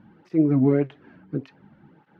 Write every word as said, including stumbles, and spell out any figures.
sing the word.